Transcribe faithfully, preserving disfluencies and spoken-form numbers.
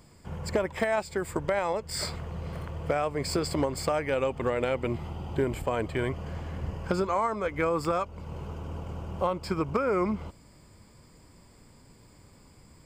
It's got a caster for balance. Valving system on the side, got it open right now. I've been doing fine tuning. Has an arm that goes up onto the boom.